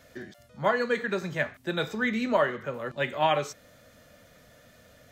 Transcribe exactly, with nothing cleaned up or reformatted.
Mario Maker doesn't count. Then a three D Mario pillar, like Odyssey,